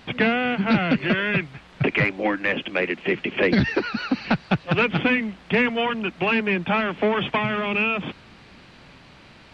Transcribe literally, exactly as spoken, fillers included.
Sky high, Jared. The game warden estimated fifty feet. Well, that's the same game warden that blamed the entire forest fire on us.